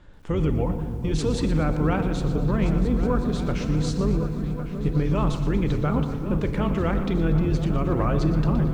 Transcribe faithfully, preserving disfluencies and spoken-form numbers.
Furthermore, the associative apparatus of the brain may work especially slowly. It may thus bring it about that the counteracting ideas do not arise in time.